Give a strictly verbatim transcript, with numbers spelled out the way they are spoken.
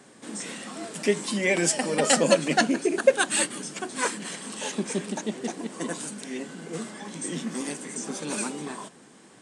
¿Qué quieres, corazón?